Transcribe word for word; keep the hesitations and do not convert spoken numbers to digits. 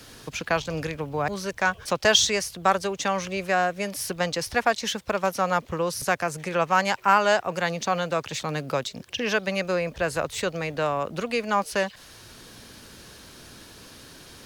Bo przy każdym grillu była muzyka, co też jest bardzo uciążliwe, więc będzie strefa ciszy wprowadzona plus zakaz grillowania, ale ograniczony do określonych godzin. Czyli żeby nie były imprezy od siódmej do drugiej w nocy,